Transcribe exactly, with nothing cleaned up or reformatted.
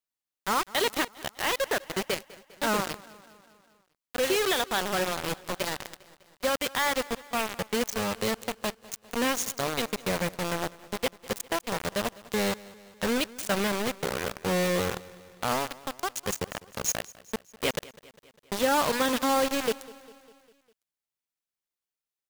Ja, eller katter. Nej, det är det. Ja. Kul i alla fall har det varit. Och det är. Ja, det är det fortfarande. Det är så. Jag tycker att den här säsongen tycker jag verkligen har varit jättespännande. Det har varit en mix av människor. Och ja, fantastiskt. Ja, och man har ju liksom